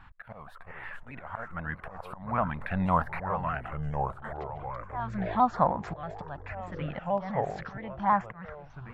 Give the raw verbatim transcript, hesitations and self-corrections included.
Coast. Lita Hartman reports from Wilmington, North Carolina. North Carolina. one thousand households lost electricity. Households skirted past